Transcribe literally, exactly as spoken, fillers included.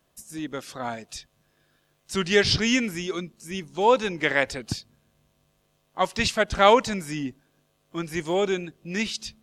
sie befreit. Zu dir schrien sie und sie wurden gerettet. Auf dich vertrauten sie und sie wurden nicht